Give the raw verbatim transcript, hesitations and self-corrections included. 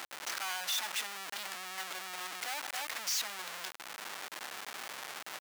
championne mondiale deux mille vingt-quatre, mission